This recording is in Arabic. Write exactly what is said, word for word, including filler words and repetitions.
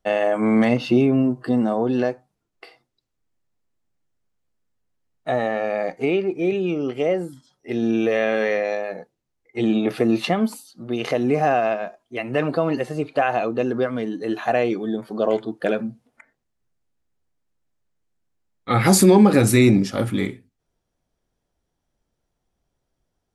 آه ماشي، ممكن اقول لك. آه ايه ايه الغاز اللي, اللي في الشمس بيخليها، يعني ده المكون الاساسي بتاعها، او ده اللي بيعمل الحرايق والانفجارات والكلام ده؟ انا حاسس ان هم غازين، مش عارف ليه.